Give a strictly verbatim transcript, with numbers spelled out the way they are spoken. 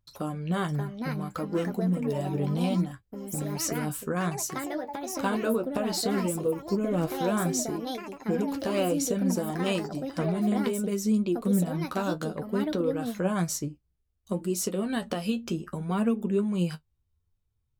Okamunana omwaka gw'enkumi ibiri abiri n'ena omu nsi ya France, kandi obwe Paris orurembo rukuru rwa France rurikutayayisa emizaano egi hamwe n'endembe ezindi ikumi na mukaaga okwetooroora France, ogwisireho na Tahiti omwaro oguri omw'ihanga